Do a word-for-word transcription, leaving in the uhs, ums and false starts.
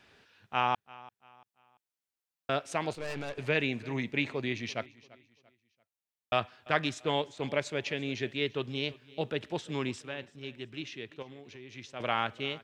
A, a, a, a samozrejme verím v druhý príchod Ježiša. A takisto som presvedčený, že tieto dni opäť posunuli svet niekde bližšie k tomu, že Ježiš sa vráti.